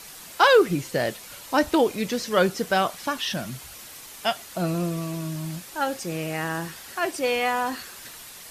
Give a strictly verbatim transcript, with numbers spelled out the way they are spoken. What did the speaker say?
"Oh," he said, "I thought you just wrote about fashion." Uh-oh. Oh dear, oh dear.